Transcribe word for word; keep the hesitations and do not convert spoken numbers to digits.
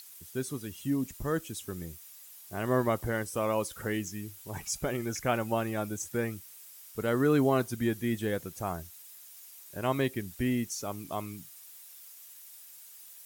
This was a huge purchase for me. And I remember my parents thought I was crazy, like spending this kind of money on this thing. But I really wanted to be a D J at the time. And I'm making beats. I'm I'm